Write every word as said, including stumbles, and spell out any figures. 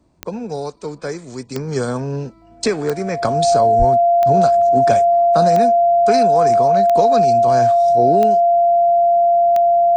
咁我到底會點樣，即係會有啲咩感受，我好難估計。但係咧，對於我嚟講咧，嗰個年代係好